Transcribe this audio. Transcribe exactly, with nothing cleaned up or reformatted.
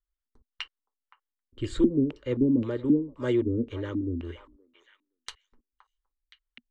Kisumu e boma maduong' mayudore e nam Lolwe.